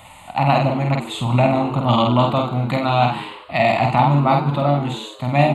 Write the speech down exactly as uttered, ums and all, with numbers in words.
أنا أقدم منك في الشغلانة، ممكن أغلطك، ممكن أ- آه، أتعامل معاك بطريقة مش تمام.